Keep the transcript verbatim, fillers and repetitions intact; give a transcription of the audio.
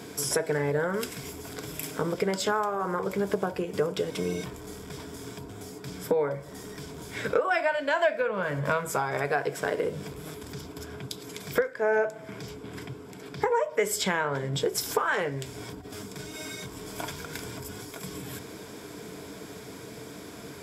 Second item. I'm looking at y'all. I'm not looking at the bucket. Don't judge me. Four. Oh, I got another good one. I'm sorry. I got excited. Fruit cup. I like this challenge. It's fun.